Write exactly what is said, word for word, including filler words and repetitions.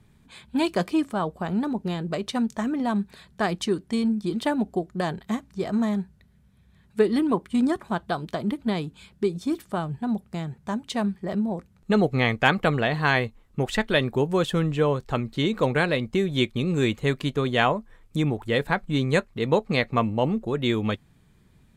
Ngay cả khi vào khoảng năm một nghìn bảy trăm tám mươi lăm, tại Triều Tiên diễn ra một cuộc đàn áp dã man. Vị linh mục duy nhất hoạt động tại nước này bị giết vào năm một nghìn tám trăm lẻ một. Năm một nghìn tám trăm lẻ hai, một sắc lệnh của vua Sunjo thậm chí còn ra lệnh tiêu diệt những người theo Kitô giáo như một giải pháp duy nhất để bóp nghẹt mầm mống của điều mà